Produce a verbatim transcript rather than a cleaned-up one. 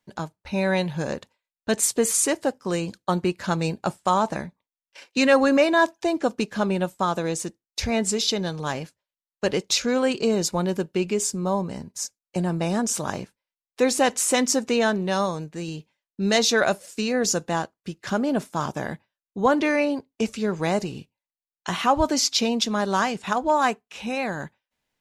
of parenthood, but specifically on becoming a father. You know, we may not think of becoming a father as a transition in life, but it truly is one of the biggest moments in a man's life. There's that sense of the unknown, the measure of fears about becoming a father, wondering if you're ready. Uh, how will this change my life? How will I care